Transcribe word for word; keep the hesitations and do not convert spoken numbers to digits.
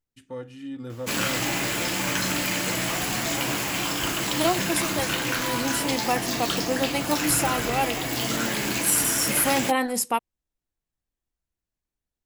gente pode levar para. Não, com certeza. A gente bate um papo depois. Eu tenho que almoçar agora. E se for entrar nesse papo.